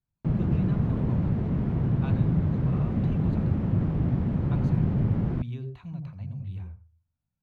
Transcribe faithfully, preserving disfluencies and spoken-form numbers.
गोग्लैना खर' आरो गोबां थै गजादों। आं सानो बियो थांना थानाय नंलिया।